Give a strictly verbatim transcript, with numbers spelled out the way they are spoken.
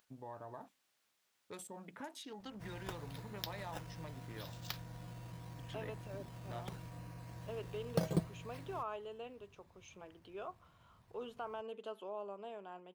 bu aralar. Ve son birkaç yıldır görüyorum bunu ve bayağı hoşuma gidiyor. Evet evet ya. Evet benim de çok hoşuma gidiyor. Ailelerin de çok hoşuna gidiyor. O yüzden ben de biraz o alana yönelmek